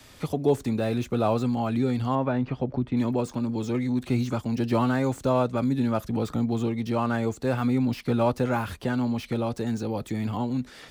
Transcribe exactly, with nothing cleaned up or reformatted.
که خب گفتیم دلیلش به لحاظ مالی و اینها و اینکه خب کوتینیو بازیکن بزرگی بود که هیچ وقت اونجا جا نیافتاد و میدونی وقتی بازیکن بزرگی جا نیافته همه مشکلات رختکن و مشکلات انضباطی و اینها اون